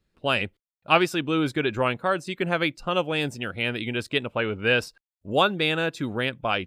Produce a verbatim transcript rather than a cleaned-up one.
play. Obviously, blue is good at drawing cards, so you can have a ton of lands in your hand that you can just get into play with this. One mana to ramp by